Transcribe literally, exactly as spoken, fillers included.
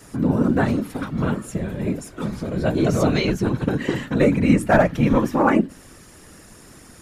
Dona da Infarmácia, é isso, professora? Já isso mesmo. Alegria estar aqui, vamos falar em